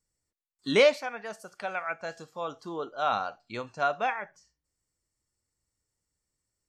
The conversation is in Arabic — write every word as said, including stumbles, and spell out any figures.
ليش انا جالس اتكلم عن تايتل فول تو الان؟ يوم تابعت